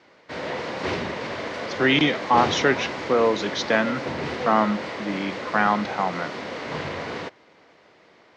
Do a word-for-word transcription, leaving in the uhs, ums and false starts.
Three ostrich quills extend from the crowned helmet.